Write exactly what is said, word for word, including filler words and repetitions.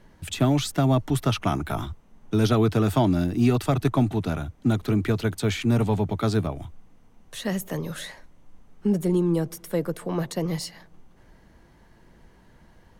Wciąż stała pusta szklanka. Leżały telefony i otwarty komputer, na którym Piotrek coś nerwowo pokazywał. Przestań już. Mdli mnie od twojego tłumaczenia się.